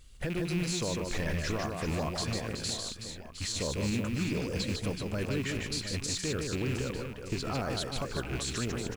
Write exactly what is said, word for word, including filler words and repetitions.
Pendleton saw the pan drop from Locke's hands. He saw the mute wheel as he felt the vibrations and stared at the window, his eyes puckered and straining.